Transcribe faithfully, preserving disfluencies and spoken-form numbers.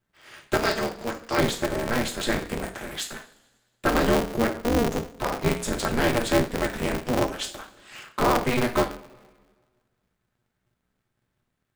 Tämä joukkue taistelee näistä senttimetreistä. Tämä joukkue uuvuttaa itsensä näiden senttimetrien puolesta. Kaapiin ja